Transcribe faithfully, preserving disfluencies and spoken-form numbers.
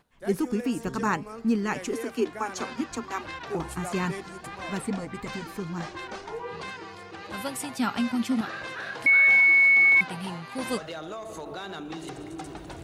để giúp quý vị và các bạn nhìn lại chuỗi sự kiện quan trọng nhất trong năm của a sê an. Và xin mời biên tập viên Phương Hoa. Vâng, xin chào anh Quang Trung ạ. Tình hình khu vực